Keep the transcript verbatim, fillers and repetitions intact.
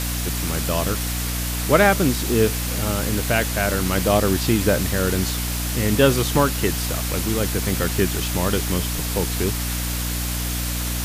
to my daughter. What happens if, uh, in the fact pattern, my daughter receives that inheritance and does the smart kid stuff? Like we like to think our kids are smart, as most folks do.